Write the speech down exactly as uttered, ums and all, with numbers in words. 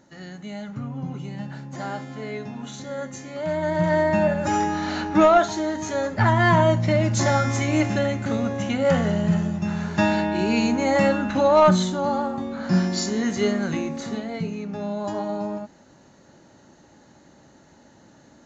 思念如烟，它飞舞射天。若是真爱，配尝几分苦甜。一念婆娑，时间里退。